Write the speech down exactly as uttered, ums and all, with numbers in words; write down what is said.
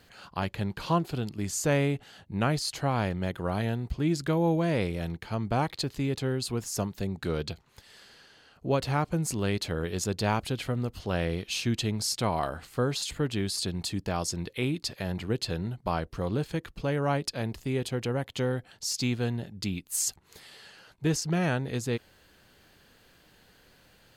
I can confidently say, nice try, Meg Ryan, please go away and come back to theaters with something good. What happens later is adapted from the play Shooting Star, first produced in two thousand eight and written by prolific playwright and theater director Stephen Dietz. This man is a